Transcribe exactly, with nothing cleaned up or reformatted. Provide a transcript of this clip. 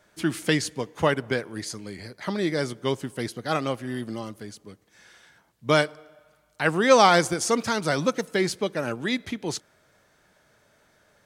through Facebook quite a bit recently. How many of you guys go through Facebook? I don't know if you're even on Facebook. But I realized that sometimes I look at Facebook and I read people's